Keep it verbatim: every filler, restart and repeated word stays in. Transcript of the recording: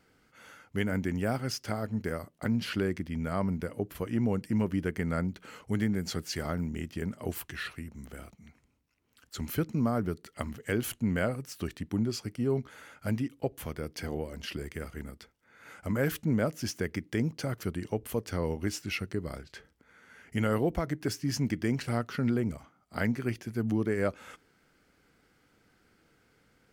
Wenn an den Jahrestagen der Anschläge die Namen der Opfer immer und immer wieder genannt und in den sozialen Medien aufgeschrieben werden. Zum vierten Mal wird am elften März durch die Bundesregierung an die Opfer der Terroranschläge erinnert. Am elften März ist der Gedenktag für die Opfer terroristischer Gewalt. In Europa gibt es diesen Gedenktag schon länger. Eingerichtet wurde er